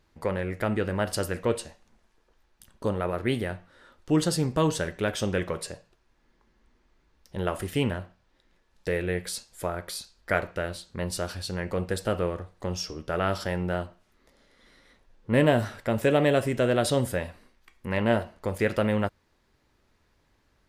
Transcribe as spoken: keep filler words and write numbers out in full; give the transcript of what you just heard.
con el cambio de marchas del coche. Con la barbilla, pulsa sin pausa el claxon del coche. En la oficina, telex, fax, cartas, mensajes en el contestador, consulta la agenda. Nena, cancélame la cita de las once. Nena, conciértame una...